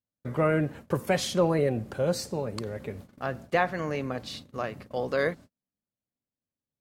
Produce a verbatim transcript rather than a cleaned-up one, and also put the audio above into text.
Grown professionally and personally, you reckon? Uh, definitely much like older.